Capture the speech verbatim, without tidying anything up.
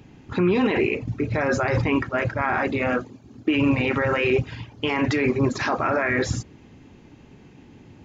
community, because I think like that idea of being neighborly and doing things to help others